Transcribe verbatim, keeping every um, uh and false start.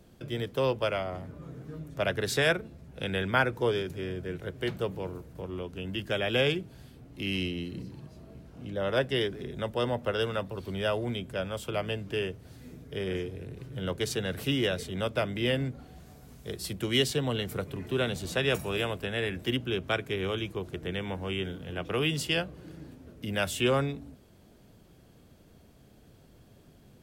Tiene todo para, para crecer en el marco de, de, del respeto por, por lo que indica la ley y, y la verdad que no podemos perder una oportunidad única, no solamente eh, en lo que es energía, sino también eh, si tuviésemos la infraestructura necesaria podríamos tener el triple de parques eólicos que tenemos hoy en, en la provincia y Nación